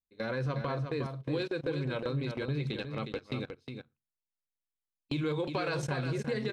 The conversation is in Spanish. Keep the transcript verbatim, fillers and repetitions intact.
llegar a esa parte después de terminar las misiones y que ya no la persigan. Y luego y para luego salir para de allá